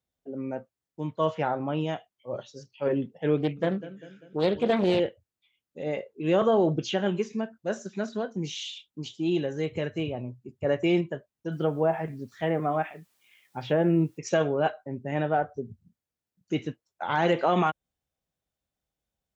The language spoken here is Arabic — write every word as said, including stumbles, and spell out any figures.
لمّا تكون طافي على المَيّة هو إحساس حل حلو جدًا، وغير كده هي آآ رياضة وبتشغّل جسمك، بس في نفس الوقت مش مش تقيلة زي الكاراتيه، يعني الكاراتيه أنت بتضرب واحد، بتتخانق مع واحد عشان تكسبه، لأ أنت هنا بقى بت بتتعارك آه مع